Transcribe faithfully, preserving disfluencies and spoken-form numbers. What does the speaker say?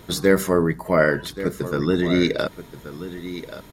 was therefore required to put the validity of